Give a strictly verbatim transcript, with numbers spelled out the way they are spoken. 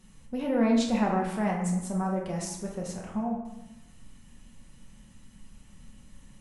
We had arranged to have our friends and some other guests with us at home.